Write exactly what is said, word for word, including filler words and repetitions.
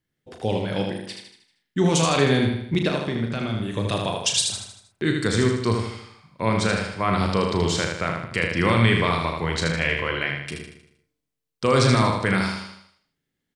Kolme opit. Juho Saarinen, mitä opimme tämän viikon tapauksesta? Ykkösjuttu on se vanha totuus, että ketju on niin vahva kuin sen heikoin lenkki. Toisena oppina